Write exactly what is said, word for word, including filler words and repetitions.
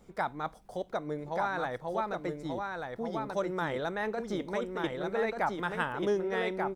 กลับมาคบกับมึงเพราะว่าอะไรเพราะว่ามันไปจีบผู้หญิงคนใหม่แล้วแม่งก็จีบไม่ติดแล้วก็เลยกลับมาหามึงไง